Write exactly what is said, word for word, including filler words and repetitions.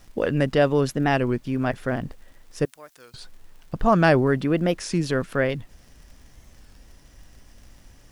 "What in the devil is the matter with you, my friend?" said Porthos. "Upon my word, you would make Caesar afraid."